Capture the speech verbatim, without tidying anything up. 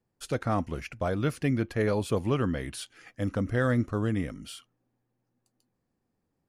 accomplished by lifting the tails of littermates and comparing perineums.